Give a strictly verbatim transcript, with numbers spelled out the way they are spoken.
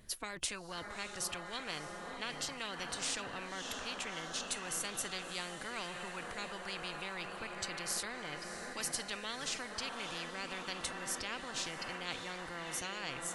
It's far too well-practiced a woman not to know that to show a marked patronage to a sensitive young girl who would probably be very quick to discern it was to demolish her dignity rather than to establish it in that young girl's eyes.